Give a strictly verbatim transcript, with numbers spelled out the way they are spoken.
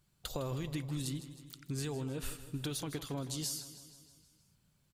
trois rue des Gouzis, zéro neuf, deux cent quatre-vingt-dix